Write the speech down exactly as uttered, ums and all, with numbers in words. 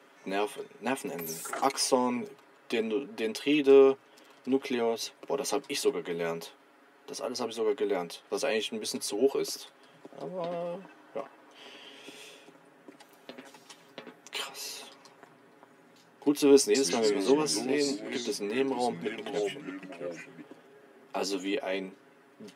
Nerven, Nervenenden. Axon, Dendrite, Nucleus. Boah, das habe ich sogar gelernt. Das alles habe ich sogar gelernt. Was eigentlich ein bisschen zu hoch ist. Aber, ja. Krass. Gut zu wissen. Jedes Mal, wenn wir sowas sehen, gibt es einen Nebenraum mit einem Knöpfchen. Also wie ein